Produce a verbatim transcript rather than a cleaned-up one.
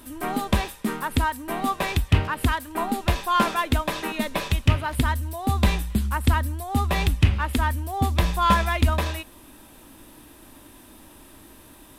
movie, a sad movie, a sad movie for a young lady. It was a sad movie, a sad movie, a sad movie for a young lady.